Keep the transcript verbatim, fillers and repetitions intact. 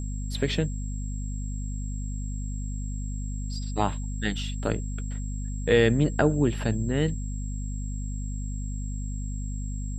فيكشن. صح ماشي طيب. آه مين أول فنان